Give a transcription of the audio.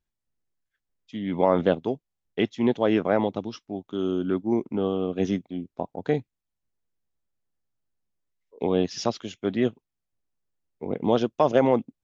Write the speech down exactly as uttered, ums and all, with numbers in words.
Tu bois un verre d'eau et tu nettoies vraiment ta bouche pour que le goût ne réside pas. OK? Oui, c'est ça ce que je peux dire. Ouais. Moi, j'ai pas vraiment